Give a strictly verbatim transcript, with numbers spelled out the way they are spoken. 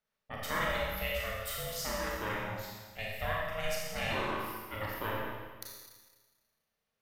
A tournament featuring two semifinals, a third-place playoff, and a final.